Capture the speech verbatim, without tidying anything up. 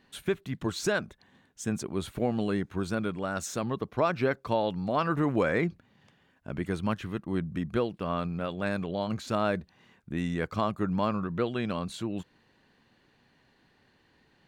fifty percent since it was formally presented last summer. The project, called Monitor Way, uh, because much of it would be built on uh, land alongside the uh, Concord Monitor building on Sewell's